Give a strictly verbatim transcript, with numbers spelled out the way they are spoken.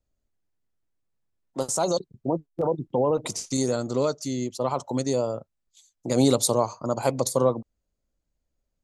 بس عايز اقول لك الكوميديا برضه اتطورت كتير، يعني دلوقتي بصراحه الكوميديا جميله، بصراحه انا بحب اتفرج.